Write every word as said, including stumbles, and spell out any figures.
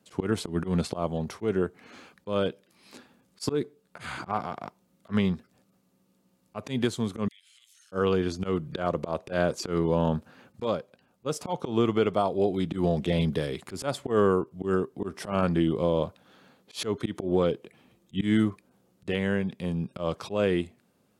Twitter. So we're doing this live on Twitter. But Slick, I, I mean, I think this one's going to be early. There's no doubt about that. So, um, but let's talk a little bit about what we do on game day, because that's where we're we're trying to uh, show people what you, Darren, and uh, Clay